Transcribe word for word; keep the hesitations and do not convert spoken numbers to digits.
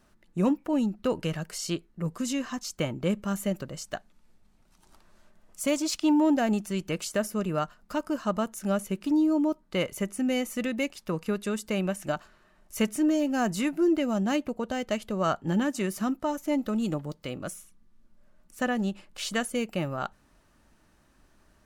よんポイント下落し ろくじゅうはちてんゼロパーセント でした。政治資金問題について岸田総理は各派閥が責任を持って説明するべきと強調していますが、説明が十分ではないと答えた人は ななじゅうさんパーセント に上っています。さらに岸田政権は